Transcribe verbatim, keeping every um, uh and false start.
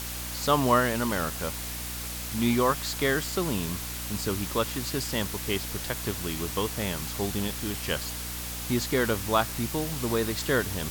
somewhere in America. New York scares Salim, and so he clutches his sample case protectively with both hands, holding it to his chest. He is scared of black people the way they stare at him,